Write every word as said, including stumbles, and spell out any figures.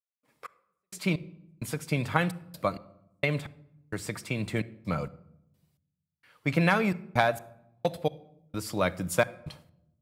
sixteen, sixteen times button, same time for sixteen tune mode. We can now use pads multiple the selected sound.